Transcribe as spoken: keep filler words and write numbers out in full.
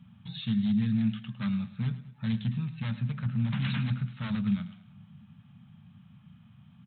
Şey liderinin tutuklanması, hareketin siyasete katılması için yakıt sağladı mı?